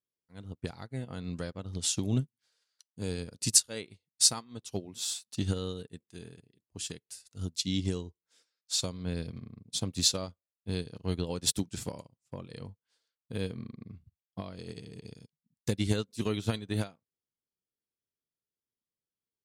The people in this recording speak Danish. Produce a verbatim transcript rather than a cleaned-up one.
der hedder Bjarke, og en rapper, der hedder Sune. Øh, de tre, sammen med Troels, de havde et, øh, et projekt, der hed G-Hill, som, øh, som de så øh, rykkede over i det studie for, for at lave. Øh, og øh, da de havde, de rykkede så ind i det her